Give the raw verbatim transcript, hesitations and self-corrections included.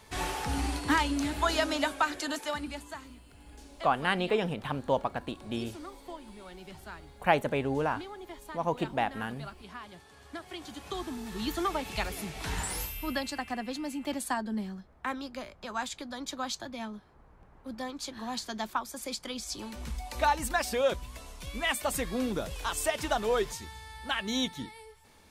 Rainha, foi a melhor parte do seu aniversário. ก่อนหน้านี้ก็ยังเห็นทำตัวปกติดีใครจะไปรู้ล่ะว่าเขาคิดแบบนั้น Na frente de todo mundo, e isso não vai ficar assim. O Dante tá cada vez mais interessado nela. Amiga, eu acho que o Dante gosta dela. O Dante gosta da falsa seiscentos e trinta e cinco. Cali Smash Up! Nesta segunda, às sete da noite, na Nick.